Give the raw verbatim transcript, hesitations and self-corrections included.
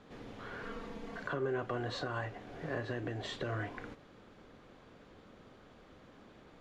coming up on the side as I've been stirring.